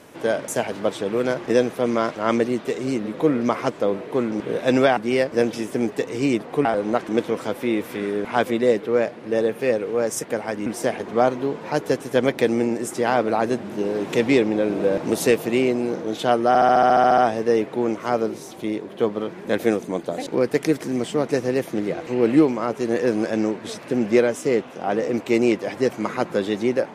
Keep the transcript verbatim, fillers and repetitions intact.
ساحة برشلونة. إذا فما عملية تأهيل لكل محطة وكل أنواع دي، إذا يتم تأهيل كل نقل مترو خفيف في حافلات والارافير والسكة الحديد ساحة باردو حتى تتمكن من استيعاب العدد الكبير من المسافرين. إن شاء الله هذا يكون حادث في أكتوبر ألفين وثمانية عشر. وتكلفة المشروع ثلاثة آلاف مليار. هو اليوم أعطينا إذن أنه باش تتم دراسات على إمكانية إحداث محطة جديدة